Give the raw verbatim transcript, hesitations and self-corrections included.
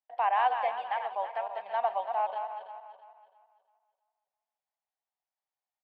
Parado, terminava, voltava, terminava, voltava.